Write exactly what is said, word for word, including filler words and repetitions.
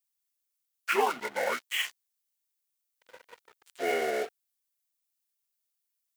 during the night for